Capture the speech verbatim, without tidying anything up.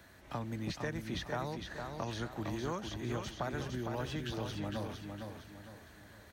el Ministeri Fiscal, els acollidors i els pares biològics dels menors.